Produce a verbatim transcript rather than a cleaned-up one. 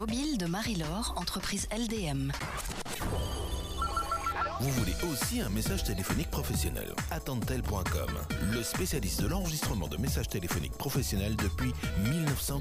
Mobile de Marie-Laure, entreprise L D M. Vous voulez aussi un message téléphonique professionnel? Attendtel point com, le spécialiste de l'enregistrement de messages téléphoniques professionnels depuis mille neuf cent